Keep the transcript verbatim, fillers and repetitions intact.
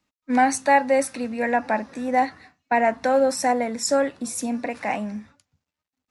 Más tarde escribió la partida "Para todos sale el sol y siempre Caín".